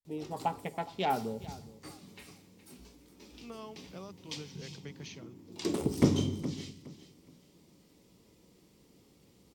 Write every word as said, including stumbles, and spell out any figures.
Mesmo a parte que é cacheada. Não, ela toda é bem cacheada.